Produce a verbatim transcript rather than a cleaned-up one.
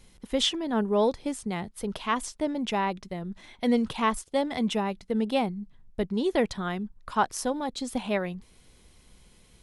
The fisherman unrolled his nets and cast them and dragged them, and then cast them and dragged them again, but neither time caught so much as a herring.